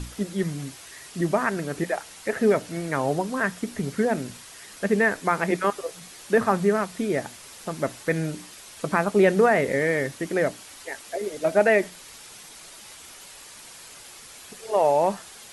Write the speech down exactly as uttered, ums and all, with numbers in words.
อิ่มๆอยู่บ้านหนึ่งอาทิตย์อะก็คือแบบเหงามากๆคิดถึงเพื่อนแล้วทีเนี้ยบางอาทิตย์เนาะด้วยความที่ว่าพี่อะแบบเป็นสภานักเรียนด้วยเออพี่ก็เลยแบบเนี่ยเอ้ยเราก็ได้หรอ